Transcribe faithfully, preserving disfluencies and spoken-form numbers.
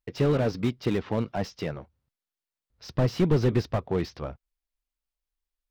Хотел разбить телефон о стену. Спасибо за беспокойство.